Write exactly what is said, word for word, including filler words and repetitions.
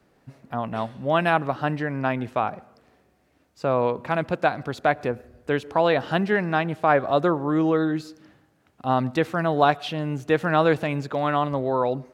I don't know, one out of one hundred ninety-five. So kind of put that in perspective. There's probably one hundred ninety-five other rulers, um, different elections, different other things going on in the world.